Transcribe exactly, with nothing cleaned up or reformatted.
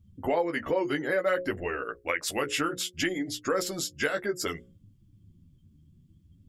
Quality clothing and activewear, like sweatshirts, jeans, dresses, jackets, and